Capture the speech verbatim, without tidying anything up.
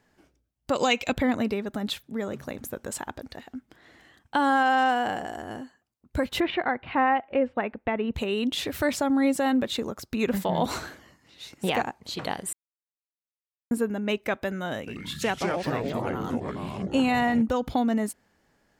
But, like, apparently David Lynch really claims that this happened to him. Uh, Patricia Arquette is like Betty Page for some reason, but she looks beautiful. Mm-hmm. She's yeah, got, she does. And the makeup and the she's got the whole thing going on. going on. And Bill Pullman is